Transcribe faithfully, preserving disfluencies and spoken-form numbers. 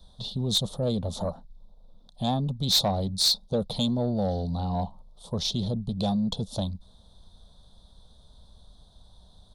He was afraid of her. And besides, there came a lull now, for she had begun to think.